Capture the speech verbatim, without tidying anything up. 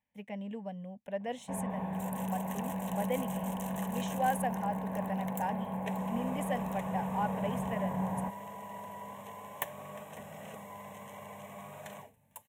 ತ್ರಿಕ ನಿಲುವನ್ನು ಪ್ರದರ್ಶಿಸಿದನು ಮತ್ತು ಬದಲಿಗೆ ವಿಶ್ವಾಸಘಾತುಕತನಕ್ಕಾಗಿ ನಿಂದಿಸಲ್ಪಟ್ಟ ಆ ಕ್ರೈಸ್ತರನ್ನು